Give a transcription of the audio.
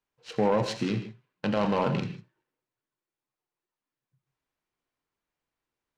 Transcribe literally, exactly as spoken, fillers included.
Swarovski, and Armani.